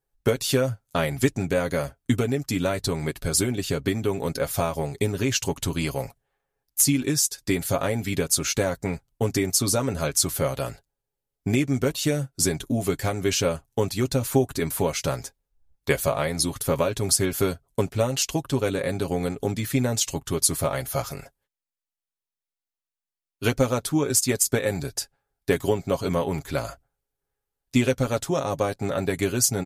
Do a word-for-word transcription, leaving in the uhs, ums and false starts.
Böttcher, ein Wittenberger, übernimmt die Leitung mit persönlicher Bindung und Erfahrung in Restrukturierung. Ziel ist, den Verein wieder zu stärken und den Zusammenhalt zu fördern. Neben Böttcher sind Uwe Kannwischer und Jutta Vogt im Vorstand. Der Verein sucht Verwaltungshilfe und plant strukturelle Änderungen, um die Finanzstruktur zu vereinfachen. Reparatur ist jetzt beendet, der Grund noch immer unklar. Die Reparaturarbeiten an der gerissenen